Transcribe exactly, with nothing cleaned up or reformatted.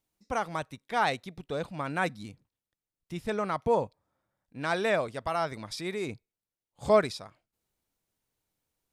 πραγματικά εκεί που το έχουμε ανάγκη. Τι θέλω να πω? Να λέω, για παράδειγμα, Siri, χώρισα.